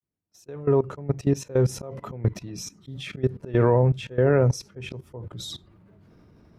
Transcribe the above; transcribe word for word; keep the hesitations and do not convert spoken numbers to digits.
Several committees have subcommittees, each with their own chair and special focus.